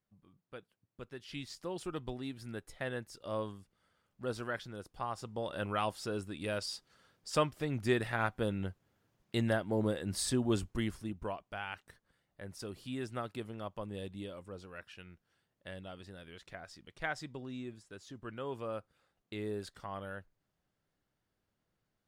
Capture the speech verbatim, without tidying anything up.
but but that she still sort of believes in the tenets of resurrection, that it's possible. And Ralph says that yes, something did happen in that moment, and Sue was briefly brought back, and so he is not giving up on the idea of resurrection. And obviously neither is Cassie, but Cassie believes that Supernova is Connor.